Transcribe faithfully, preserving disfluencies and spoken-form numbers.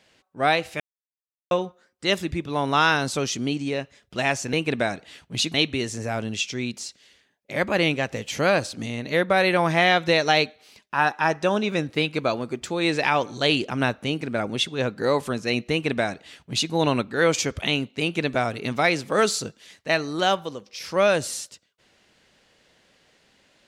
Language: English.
right? Definitely people online, social media, blasting, thinking about it. When she made business out in the streets, everybody ain't got that trust, man. Everybody don't have that. Like, I, I don't even think about when Katoya's out late. I'm not thinking about it. When she with her girlfriends, I ain't thinking about it. When she going on a girls trip, I ain't thinking about it. And vice versa. That level of trust